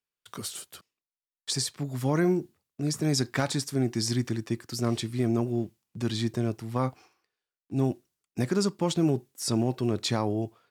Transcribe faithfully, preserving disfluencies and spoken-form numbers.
изкуството. Ще си поговорим наистина и за качествените зрители, тъй като знам, че вие много държите на това. Но нека да започнем от самото начало.